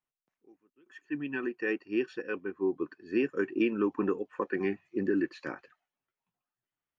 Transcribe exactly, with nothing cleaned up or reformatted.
Over drugscriminaliteit heersen er bijvoorbeeld zeer uiteenlopende opvattingen in de lidstaten.